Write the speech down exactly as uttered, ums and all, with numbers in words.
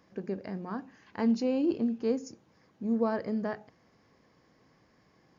to give M R, and J E in case you are in the